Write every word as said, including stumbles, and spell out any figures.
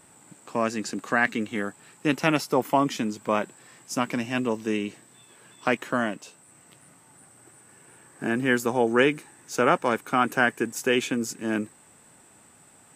causing some cracking here. The antenna still functions, but it's not going to handle the high current. And here's the whole rig set up. I've contacted stations in